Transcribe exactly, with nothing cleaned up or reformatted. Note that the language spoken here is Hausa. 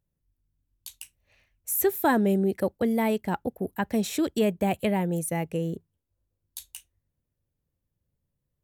Siffa mai miƙaƙƙun layuka uku a kan shuɗiyar da'ira mai zagaye.